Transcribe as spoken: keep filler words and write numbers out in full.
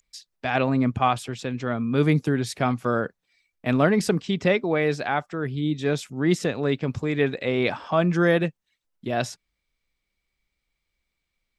battling imposter syndrome, moving through discomfort, and learning some key takeaways after he just recently completed a hundred, yes,